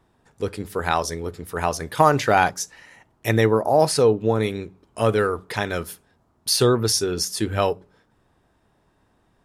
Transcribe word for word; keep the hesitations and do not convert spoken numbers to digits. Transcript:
looking for housing, looking for housing contracts. And they were also wanting other kind of services to help